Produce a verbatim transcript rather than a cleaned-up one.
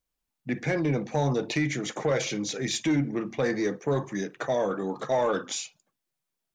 Depending upon the teacher's questions, a student would play the appropriate card or cards.